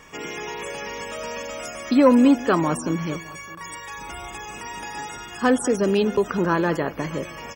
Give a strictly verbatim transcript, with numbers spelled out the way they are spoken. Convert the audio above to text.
ये उम्मीद का मौसम है। हल से जमीन को खंगाला जाता है।